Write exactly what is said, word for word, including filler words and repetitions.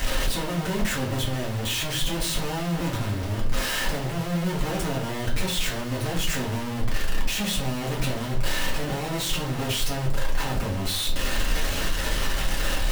So when Gertrude was married, she stood smiling behind him, and when the brother and I kissed her in the vestry room, she smiled again, and honestly wished them happiness.